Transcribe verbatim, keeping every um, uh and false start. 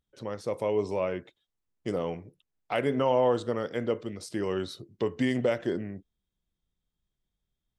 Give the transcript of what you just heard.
to myself, I was like, you know, I didn't know I was going to end up in the Steelers, but being back in